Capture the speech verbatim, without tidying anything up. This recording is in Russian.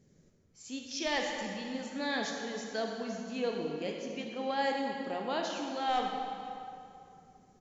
Сейчас тебе не знаю, что я с тобой сделаю. Я тебе говорю про вашу лаву.